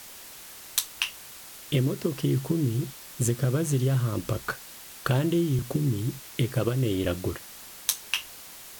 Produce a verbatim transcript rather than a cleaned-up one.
Emotoka ikumi zikaba ziri aha mpaka kandi ey'ikumi ekaba neiragura.